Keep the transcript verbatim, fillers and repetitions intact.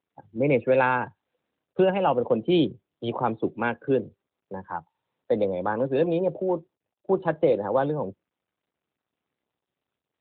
manage เวลาเพื่อให้เราเป็นคนที่มีความสุขมากขึ้นนะครับเป็นยังไงบ้างหนังสือเล่มนี้เนี่ยพูดพูดชัดเจนนะครับว่าเรื่องของ